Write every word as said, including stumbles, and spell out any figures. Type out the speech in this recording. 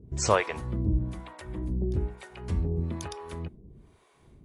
Zeugen.